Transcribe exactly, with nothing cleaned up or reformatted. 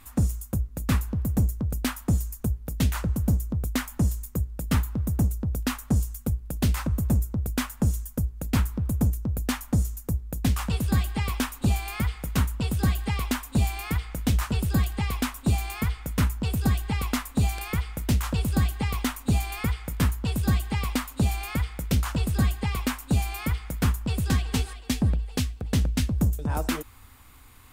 House